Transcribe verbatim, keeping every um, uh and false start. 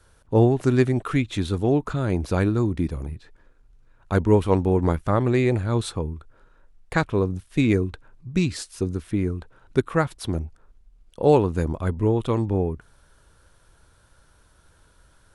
All the living creatures of all kinds I loaded on it. I brought on board my family and household, cattle of the field, beasts of the field, the craftsmen, all of them I brought on board.